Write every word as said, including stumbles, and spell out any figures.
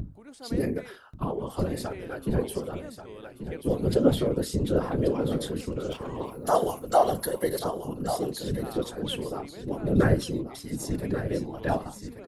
是这个啊，我后来想给他具体说到一下，我们这个时候的心智还没有完全成熟的时候，当我们到了隔辈的时候，我们的心智这个就成熟了，我们的耐心、脾气的改变磨掉了。